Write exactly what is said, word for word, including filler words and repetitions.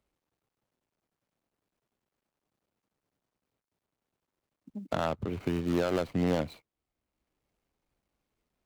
Ah, preferiría las mías.